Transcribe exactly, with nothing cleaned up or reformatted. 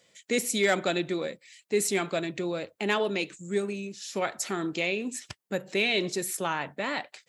This year, I'm going to do it. This year, I'm going to do it. And I would make really short-term gains, but then just slide back